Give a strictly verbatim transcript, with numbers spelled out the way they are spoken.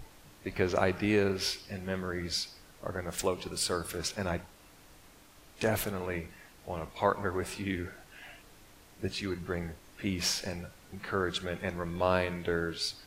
because ideas and memories are going to float to the surface, and I definitely want to partner with you that you would bring peace and encouragement and reminders